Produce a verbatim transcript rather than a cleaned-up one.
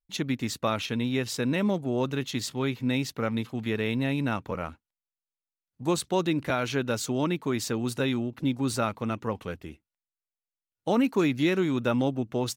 će biti spašeni jer se ne mogu odreći svojih neispravnih uvjerenja i napora. Gospodin kaže da su oni koji se uzdaju u knjigu zakona prokleti. Oni koji vjeruju da mogu postići